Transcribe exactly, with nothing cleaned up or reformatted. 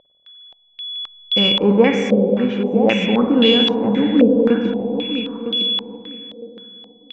É, ele é simples e é bom de ler antes de dormir.